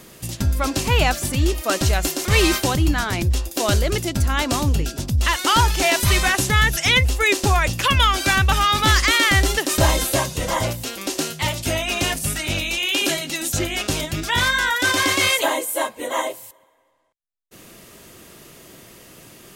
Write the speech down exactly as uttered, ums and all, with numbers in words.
From K F C for just three forty-nine for a limited time only. At all K F C restaurants in Freeport. Come on, Grand Bahama, and spice up your life. At K F C, they do chicken right. Spice up your life.